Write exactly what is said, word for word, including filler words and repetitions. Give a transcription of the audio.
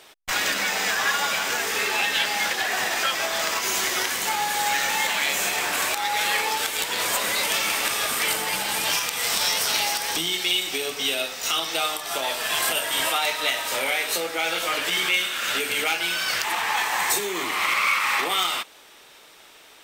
B main will be a countdown from thirty-five laps, alright? So drivers on the B main will be running two, one.